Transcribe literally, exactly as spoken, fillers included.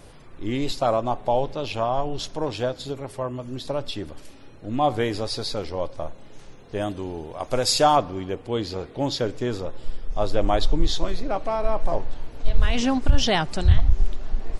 e estará na pauta já os projetos de reforma administrativa. Uma vez a C C J tendo apreciado e depois, com certeza, as demais comissões, irá para a pauta. É mais de um projeto, né?